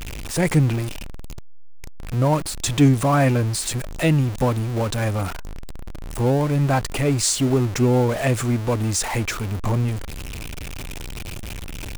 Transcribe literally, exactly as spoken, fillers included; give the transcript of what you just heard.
Secondly, not to do violence to anybody whatever, for in that case you will draw everybody's hatred upon you.